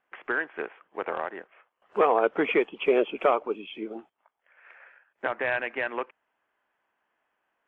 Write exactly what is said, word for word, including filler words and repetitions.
experience this with our audience. Well, I appreciate the chance to talk with you, Stephen. Now, Dan, again, look